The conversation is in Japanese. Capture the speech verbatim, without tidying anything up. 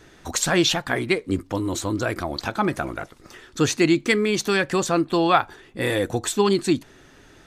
国際社会で日本の存在感を高めたのだと。そして立憲民主党や共産党は、えー、国葬について